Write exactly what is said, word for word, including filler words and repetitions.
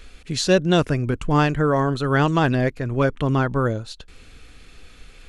She said nothing but twined her arms around my neck and wept on my breast.